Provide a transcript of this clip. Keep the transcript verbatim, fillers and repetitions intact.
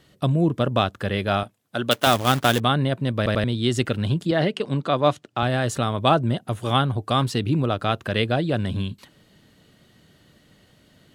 अमूर पर बात करेगा। अलबत्ता अफ़गान तालिबान ने अपने बयान में ये जिक्र नहीं किया है कि उनका वफ़द आया इस्लामाबाद में अफ़गान हुकाम से भी मुलाकात करेगा या नहीं।